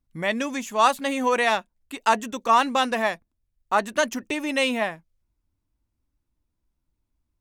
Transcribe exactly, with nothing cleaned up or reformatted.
ਮੈਨੂੰ ਵਿਸ਼ਵਾਸ ਨਹੀਂ ਹੋ ਰਿਹਾ ਕਿ ਅੱਜ ਦੁਕਾਨ ਬੰਦ ਹੈ। ਅੱਜ ਤਾਂ ਛੁੱਟੀ ਵੀ ਨਹੀਂ ਹੈ।